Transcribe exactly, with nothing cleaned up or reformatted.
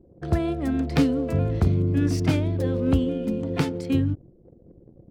clinging to instead of me to